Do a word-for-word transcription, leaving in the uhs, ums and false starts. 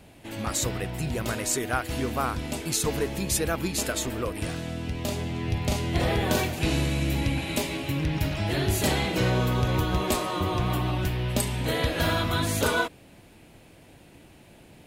Mas sobre ti amanecerá Jehová, y sobre ti será vista su gloria. He aquí, el Señor derrama sobre